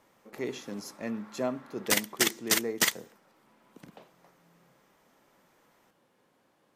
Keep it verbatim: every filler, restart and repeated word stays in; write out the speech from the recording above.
locations and jump to them quickly later.